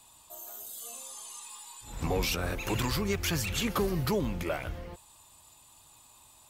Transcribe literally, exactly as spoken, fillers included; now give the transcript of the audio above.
Może podróżuje przez dziką dżunglę.